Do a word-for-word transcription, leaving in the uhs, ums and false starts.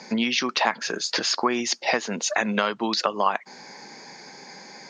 unusual taxes to squeeze peasants and nobles alike.